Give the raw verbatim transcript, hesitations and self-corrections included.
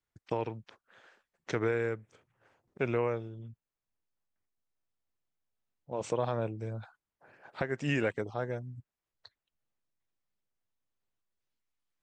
طرب، كباب، اللي هو ال... هو صراحة أنا اللي... حاجة تقيلة كده، حاجة.